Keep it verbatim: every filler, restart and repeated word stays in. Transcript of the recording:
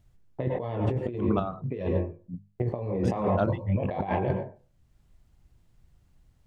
khách quan trước khi mà tiền, chứ không thì sau này mất cả bạn nữa.